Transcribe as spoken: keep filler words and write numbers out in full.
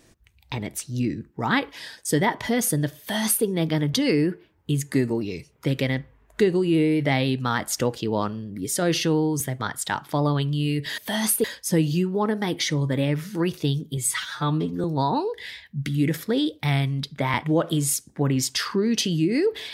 and it's you, right? So that person, the first thing they're going to do is Google you. They're going to Google you. They might stalk you on your socials. They might start following you. First thing, so you want to make sure that everything is humming along beautifully and that what is what is true to you